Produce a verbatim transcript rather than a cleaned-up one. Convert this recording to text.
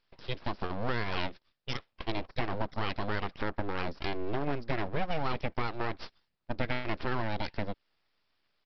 people survive, and it's going to look like a lot of compromise, and no one's going to really like it that much, but they're going to tolerate it because